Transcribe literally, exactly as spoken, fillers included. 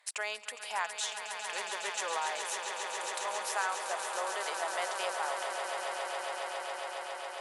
Strained to catch, to individualize the tone sounds that floated in a medley about him.